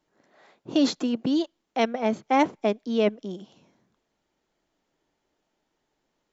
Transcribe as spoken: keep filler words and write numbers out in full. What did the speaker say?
H D B M S F and E M A